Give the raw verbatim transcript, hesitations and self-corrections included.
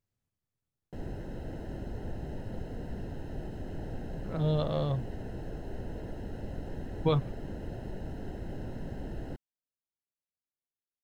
اه اه. و-